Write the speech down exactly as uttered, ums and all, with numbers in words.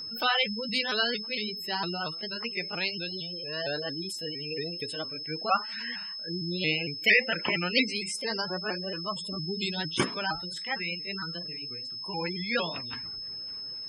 fare il budino alla liquirizia. Allora aspettate che prendo eh, la lista degli ingredienti, che ce l'ho proprio qua. Niente, perché non esiste. Andate a prendere il vostro budino al cioccolato scadente e mandatevi questo. Coglioni.